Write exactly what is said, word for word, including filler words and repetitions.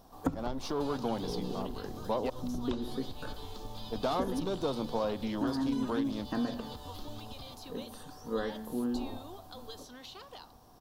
and I'm sure we're going to see Tom Brady. But basic. If Donovan Smith doesn't play, do you risk keeping Brady in? It's very cool.